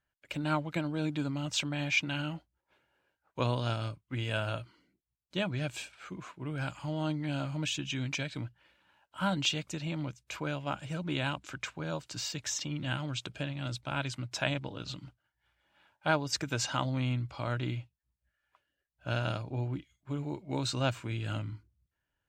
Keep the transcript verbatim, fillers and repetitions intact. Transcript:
Okay, now we're going to really do the Monster Mash now. Well, uh, we, uh, yeah, we have, what do we have, how long, uh, how much did you inject him with? I injected him with twelve, he'll be out for twelve to sixteen hours, depending on his body's metabolism. All right, let's get this Halloween party. Uh, well, we, what, what was left? We, um,